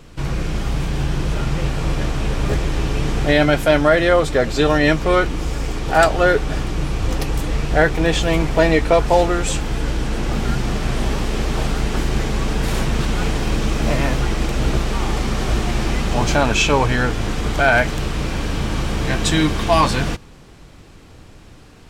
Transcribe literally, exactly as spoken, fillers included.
A M F M radio, it's got auxiliary input, outlet, air conditioning, plenty of cup holders. And I'm trying to show here at the back. Got two closets.